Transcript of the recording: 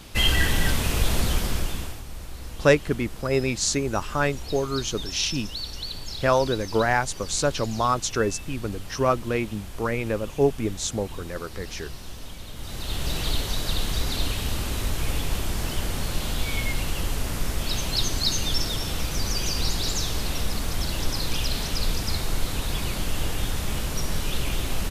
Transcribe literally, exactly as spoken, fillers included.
Plague could be plainly seen the hindquarters of the sheep, held in the grasp of such a monster as even the drug-laden brain of an opium smoker never pictured.